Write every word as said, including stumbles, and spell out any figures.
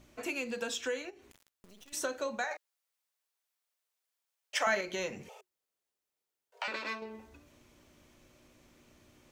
Getting into the string. Did you circle back? Try again.